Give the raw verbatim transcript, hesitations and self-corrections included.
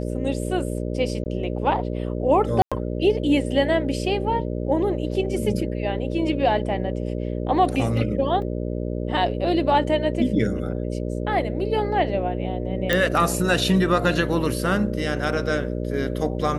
sınırsız çeşitlilik var. Orada bir izlenen bir şey var. Onun ikincisi çıkıyor yani. İkinci bir alternatif. Ama bizde Anladım. şu an ha, öyle bir alternatif Milyon var. Aynen milyonlarca var yani. Hani Evet aslında şimdi bakacak olursan yani arada e, toplam